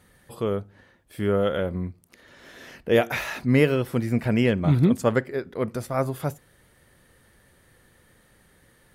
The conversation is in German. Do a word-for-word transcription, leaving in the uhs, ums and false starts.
Woche für ähm, ja, mehrere von diesen Kanälen macht. Mhm. Und zwar wirklich, und das war so fast